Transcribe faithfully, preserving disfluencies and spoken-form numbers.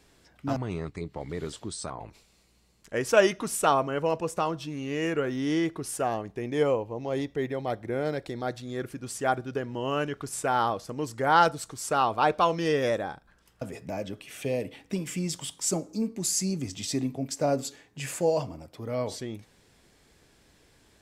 Não. Amanhã tem Palmeiras Cussal. É isso aí, Cussal. Amanhã vamos apostar um dinheiro aí, Cussal, entendeu? Vamos aí perder uma grana, queimar dinheiro fiduciário do demônio, Cussal. Somos gados, Cussal. Vai, Palmeira! A verdade é o que fere. Tem físicos que são impossíveis de serem conquistados de forma natural. Sim.